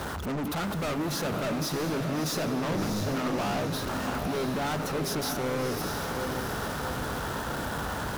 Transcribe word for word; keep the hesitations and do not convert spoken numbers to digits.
When we've talked about reset buttons here, there's reset moments in our lives where God takes us to